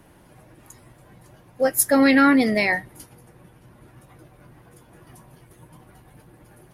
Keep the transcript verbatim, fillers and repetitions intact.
What's going on in there?